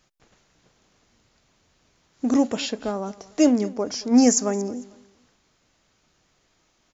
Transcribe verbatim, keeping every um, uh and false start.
группа шоколад ты мне больше не звони